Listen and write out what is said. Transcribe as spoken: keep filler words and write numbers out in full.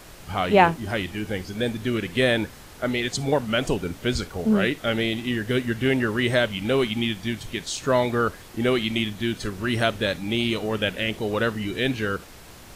how you yeah. how you do things, and then to do it again. I mean, it's more mental than physical, mm-hmm. right? I mean, you're go, you're doing your rehab. You know what you need to do to get stronger. You know what you need to do to rehab that knee or that ankle, whatever you injure.